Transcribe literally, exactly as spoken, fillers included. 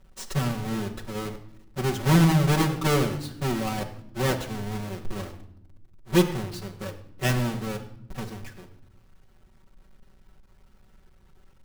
It's time we return. It is women and little girls who lie weltering in their blood, victims of that damnable peasantry.